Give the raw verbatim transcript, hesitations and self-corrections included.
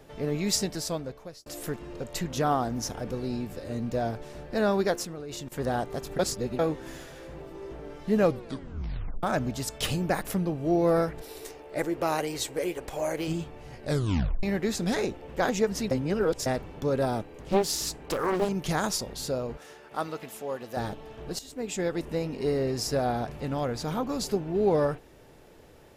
you know, you sent us on the quest for of two Johns, I believe, and uh, you know, we got some relation for that. That's pretty good. So, you know, time we just came back from the war. Everybody's ready to party. And introduce them. Hey, guys, you haven't seen Daniela what's that, but uh, here's Stirling Castle. So I'm looking forward to that. Let's just make sure everything is uh, in order. So how goes the war?